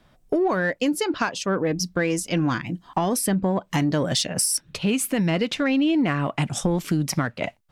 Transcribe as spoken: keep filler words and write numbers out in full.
Or Instant Pot short ribs braised in wine. All simple and delicious. Taste the Mediterranean now at Whole Foods Market.